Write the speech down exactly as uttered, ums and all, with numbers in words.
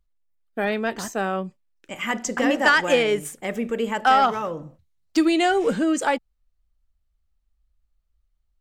Very much that, so. It had to go I mean, that, that way. Is, Everybody had their oh, role. Do we know whose idea?